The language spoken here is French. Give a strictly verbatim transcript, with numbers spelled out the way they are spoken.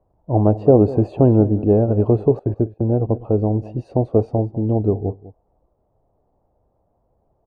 En matière de cession immobilière, les ressources exceptionnelles représentent six cent soixante millions d'euros.